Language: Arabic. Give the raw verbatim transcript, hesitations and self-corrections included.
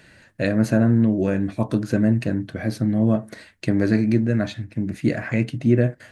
آه، مثلا. والمحقق زمان كنت بحس ان هو كان مزاجي جدا، عشان كان فيه حاجات كتيرة